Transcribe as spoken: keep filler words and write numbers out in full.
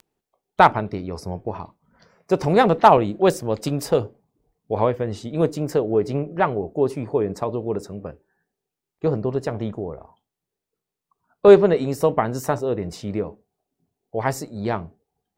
大盘跌有什么不好？这同样的道理，为什么精测我还会分析？因为精测我已经让我过去会员操作过的成本有很多都降低过了。二月份的营收 百分之三十二点七六， 我还是一样